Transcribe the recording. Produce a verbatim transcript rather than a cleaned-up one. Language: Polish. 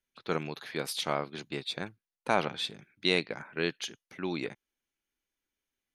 któremu utkwiła strzała w grzbiecie, tarza się, biega, ryczy, pluje.